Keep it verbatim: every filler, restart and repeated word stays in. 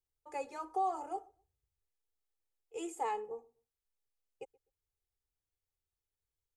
que yo corro y salgo.